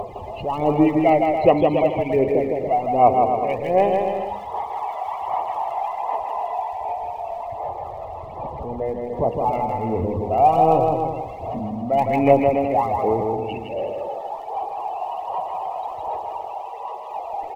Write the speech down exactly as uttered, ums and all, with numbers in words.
चांदी का चम्मच लेकर पैदा होते हैं, उन्हें पता नहीं होता मेहनत क्या होती है।